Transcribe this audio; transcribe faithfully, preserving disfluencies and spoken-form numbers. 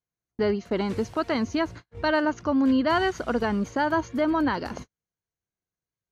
de diferentes potencias para las comunidades organizadas de monagas.